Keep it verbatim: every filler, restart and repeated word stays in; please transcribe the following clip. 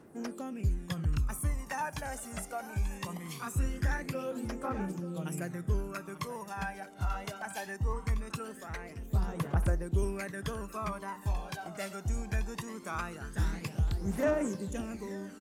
mm, coming, coming. I see that blessings coming, coming. I see that glory coming, coming. As I dey go, I dey go higher, higher. As I dey go, then they throw fire, fire. As I dey go, I dey go further, further. If they go do, they go do tire, tire. We dey in the jungle.